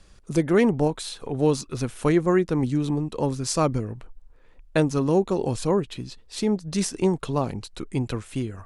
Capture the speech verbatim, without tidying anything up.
The Green Box was the favorite amusement of the suburb, and the local authorities seemed disinclined to interfere.